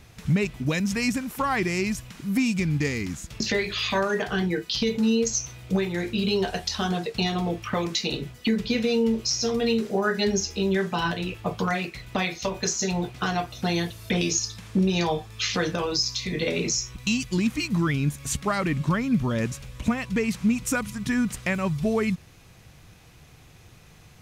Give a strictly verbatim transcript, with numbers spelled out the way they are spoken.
Make Wednesdays and Fridays vegan days. It's very hard on your kidneys when you're eating a ton of animal protein. You're giving so many organs in your body a break by focusing on a plant-based meal for those two days. Eat leafy greens, sprouted grain breads, plant-based meat substitutes, and avoid